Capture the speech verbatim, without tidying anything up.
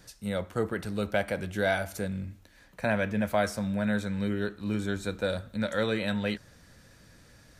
you know, appropriate to look back at the draft and kind of identify some winners and losers at the in the early and late.